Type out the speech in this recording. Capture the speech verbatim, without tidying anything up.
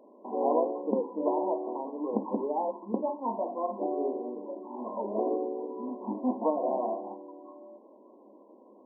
Do I have tiny little eyes? You don't have that problem. But, uh,